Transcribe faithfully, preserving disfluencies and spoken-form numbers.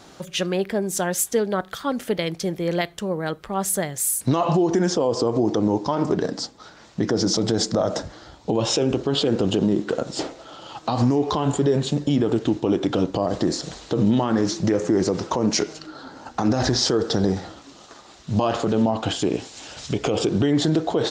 Jamaicans are still not confident in the electoral process. Not voting is also a vote of no confidence, because it suggests that over seventy percent of Jamaicans have no confidence in either of the two political parties to manage the affairs of the country. And that is certainly bad for democracy, because it brings into question